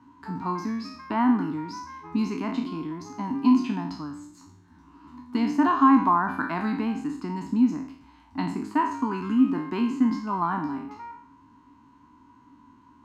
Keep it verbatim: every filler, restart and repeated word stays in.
composers, band leaders, music educators, and instrumentalists. They have set a high bar for every bassist in this music and successfully lead the bass into the limelight.